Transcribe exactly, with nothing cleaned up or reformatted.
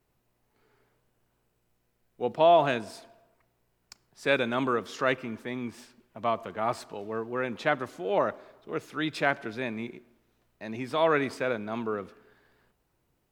Well, Paul has said a number of striking things about the gospel. We're, we're in chapter four, so we're three chapters in, he, and he's already said a number of